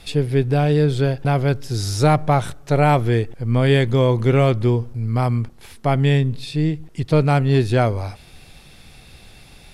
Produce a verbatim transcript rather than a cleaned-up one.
się wydaje, że nawet zapach trawy mojego ogrodu mam w pamięci i to na mnie działa.